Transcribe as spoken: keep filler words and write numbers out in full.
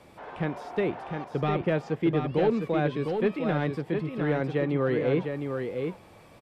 Kent State. Kent the Bobcats defeated the, the Golden Flashes fifty-nine to fifty-three on January eighth.